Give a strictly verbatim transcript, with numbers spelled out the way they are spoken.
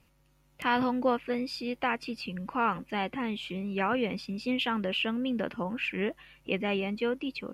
他通过分析大气情况，在探寻遥远行星上的生命的同时，也在研究地球